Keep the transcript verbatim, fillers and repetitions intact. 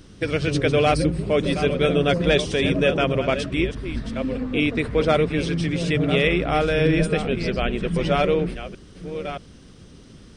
Troszeczkę do lasów wchodzić ze względu na kleszcze i inne tam robaczki i tych pożarów jest rzeczywiście mniej, ale jesteśmy wzywani do pożarów.